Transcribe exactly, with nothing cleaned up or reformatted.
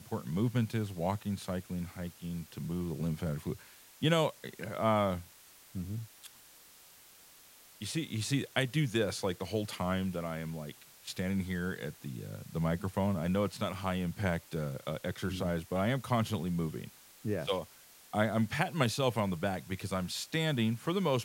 important movement is, walking, cycling, hiking, to move the lymphatic fluid. You know, uh, mm-hmm. you see, you see, I do this like the whole time that I am like standing here at the uh, the microphone. I know it's not high impact uh, uh, exercise, mm-hmm. but I am constantly moving. Yeah. So I, I'm patting myself on the back because I'm standing for the most